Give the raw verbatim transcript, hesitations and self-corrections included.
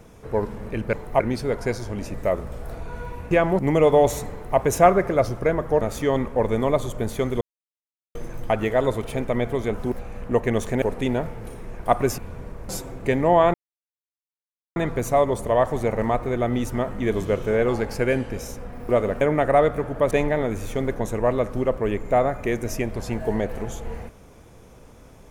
por el permiso de acceso solicitado. Número dos, a pesar de que la Suprema Corte de la Nación ordenó la suspensión de los a llegar a los ochenta metros de altura, lo que nos genera cortina, apreciamos que no han empezado los trabajos de remate de la misma y de los vertederos de excedentes. Era una grave preocupación tengan la decisión de conservar la altura proyectada, que es de ciento cinco metros.